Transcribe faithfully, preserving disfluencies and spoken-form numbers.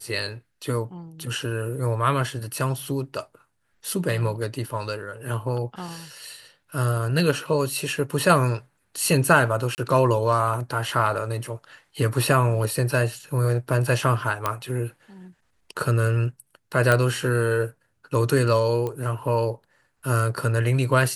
间，就就嗯是因为我妈妈是江苏的，苏北某嗯个地方的人，然后，嗯呃，那个时候其实不像现在吧，都是高楼啊、大厦的那种，也不像我现在因为搬在上海嘛，就是嗯可能大家都是楼对楼，然后，呃，可能邻里关系。